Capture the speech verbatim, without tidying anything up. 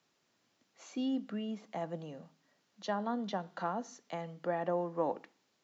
Sea Breeze Avenue Jalan Janggus and Braddell Road